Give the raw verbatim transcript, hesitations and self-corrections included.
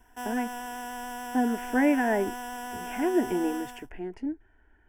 I, I'm afraid I haven't any, Mister Panton.